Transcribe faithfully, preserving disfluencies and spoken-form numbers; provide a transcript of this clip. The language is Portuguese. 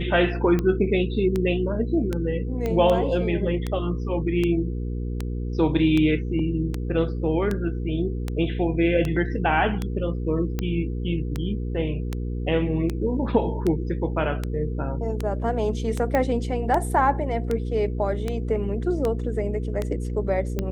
faz coisas assim que a gente nem imagina, né? Nem Igual imagina. Mesmo a gente falando sobre, sobre esses transtornos, assim, a gente for ver a diversidade de transtornos que, que existem, é muito louco se for parar pra pensar. Exatamente, isso é o que a gente ainda sabe, né? Porque pode ter muitos outros ainda que vai ser descobertos no